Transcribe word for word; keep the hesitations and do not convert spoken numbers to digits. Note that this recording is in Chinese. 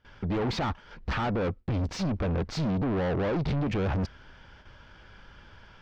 留下他的笔记本的记录哦，我一听就觉得很。